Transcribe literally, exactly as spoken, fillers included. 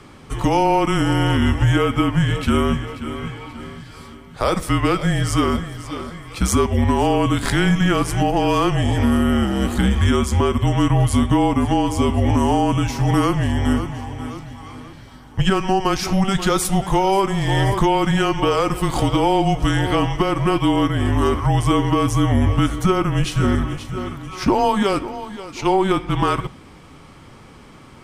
کاری بیادبی کرد، حرف بدی زد که زبون حال خیلی از ما همینه. خیلی از مردم روزگار ما زبون حالشون همینه. میگن ما مشغول کسب و کاریم، کاری هم به حرف خدا و پیغمبر نداریم. هر روزم وضعمون بهتر میشه. شاید شاید به مردم